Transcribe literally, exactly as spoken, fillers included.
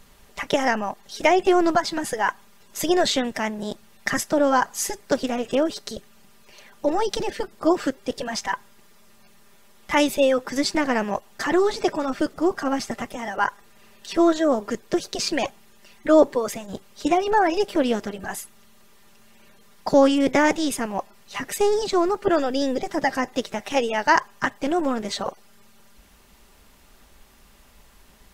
竹原も左手を伸ばしますが、次の瞬間にカストロはすっと左手を引き、思い切りフックを振ってきました。体勢を崩しながらも、かろうじてこのフックをかわした竹原は、表情をぐっと引き締め、ロープを背に左回りで距離を取ります。こういうダーディーさもひゃくせん以上のプロのリングで戦ってきたキャリアがあってのものでしょう。